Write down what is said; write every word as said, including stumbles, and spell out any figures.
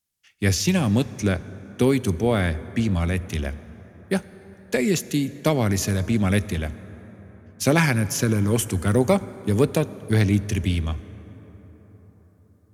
ja sina mõtle toidupoe piimaletile. Jah, täiesti tavalisele piimaletile. Sa lähened sellele ostukäruga ja võtad ühe liitri piima.